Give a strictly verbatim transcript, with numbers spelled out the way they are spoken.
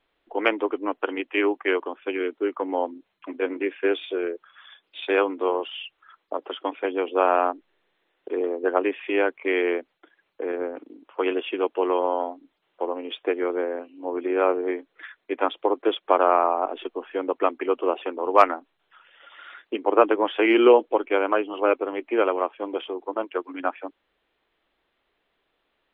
documento que nos permitiu que o Concello de Tui, como ben dices, eh, sea un dos tres concellos da, eh, de Galicia que eh, foi elexido polo, polo Ministerio de Mobilidade e Transportes para a execución do plan piloto da Xenda Urbana. Importante conseguilo porque ademais nos vai a permitir a elaboración dese documento e a culminación